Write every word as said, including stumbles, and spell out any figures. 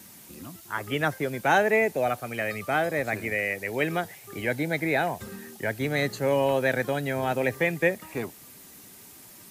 ¿no? Aquí nació mi padre, toda la familia de mi padre es de sí. aquí de, de Huelma, y yo aquí me he criado. Yo aquí me he hecho de retoño adolescente. Qué